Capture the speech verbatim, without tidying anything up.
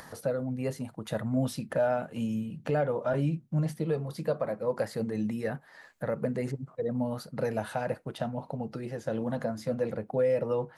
estar un día sin escuchar música y claro, hay un estilo de música para cada ocasión del día. De repente dicen que queremos relajar, escuchamos como tú dices alguna canción del recuerdo